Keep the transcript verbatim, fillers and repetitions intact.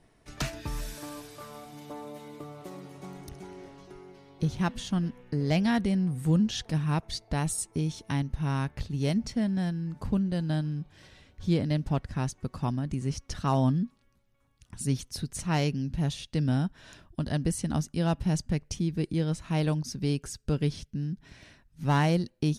Ich habe schon länger den Wunsch gehabt, dass ich ein paar Klientinnen, Kundinnen hier in den Podcast bekomme, die sich trauen, sich zu zeigen per Stimme und ein bisschen aus ihrer Perspektive, ihres Heilungswegs berichten, weil ich